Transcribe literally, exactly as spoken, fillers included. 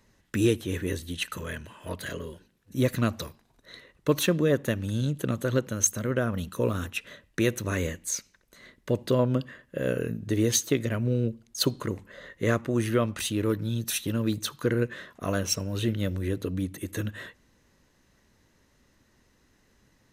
pětihvězdičkovém hotelu. Jak na to? Potřebujete mít na tenhle ten starodávný koláč pět vajec, potom dvě stě gramů cukru. Já používám přírodní třtinový cukr, ale samozřejmě může to být i ten